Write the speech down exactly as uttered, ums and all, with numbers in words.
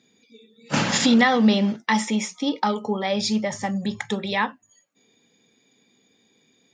Finalment assistí al Col·legi de Sant Victorià.